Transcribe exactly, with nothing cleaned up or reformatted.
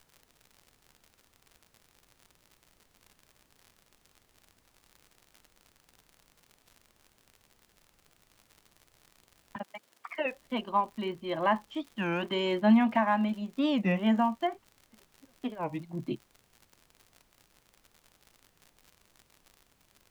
Avec très, très grand plaisir. L'astuce euh, des oignons caramélisés et de raisins secs, j'ai envie de goûter.